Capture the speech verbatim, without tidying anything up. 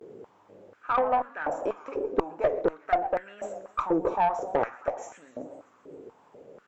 How long does it take to get to Tampines Concourse by taxi?